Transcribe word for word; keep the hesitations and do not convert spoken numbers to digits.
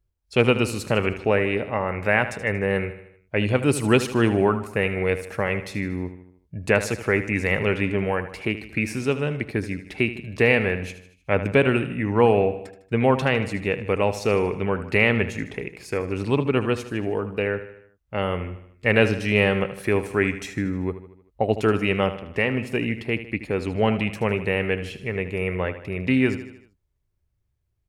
So I thought this was kind of a play on that. And then uh, you have this risk-reward thing with trying to desecrate these antlers even more and take pieces of them, because you take damage. Uh, the better that you roll, the more times you get, but also the more damage you take. So there's a little bit of risk-reward there. Um, and as a G M, feel free to alter the amount of damage that you take, because one d twenty damage in a game like D and D is